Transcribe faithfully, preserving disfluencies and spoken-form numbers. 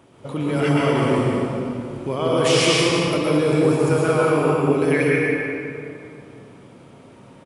كل أحواله. وهذا الشكر الذي هو الثناء والإعلان